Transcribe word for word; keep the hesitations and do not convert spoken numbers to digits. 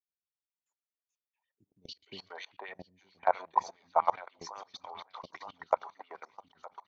Ich möchte Herrn Kommissar Lewandowski gratulieren.